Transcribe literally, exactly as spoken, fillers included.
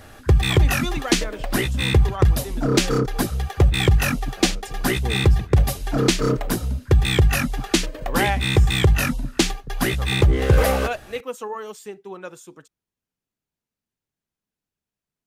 It's really right down the street, so you can rock with them as well. Alright. But Nicholas Arroyo sent through another super